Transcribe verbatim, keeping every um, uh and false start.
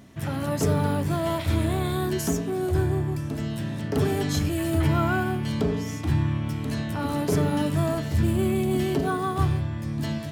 Ours are the hands through which he works. Ours are the feet on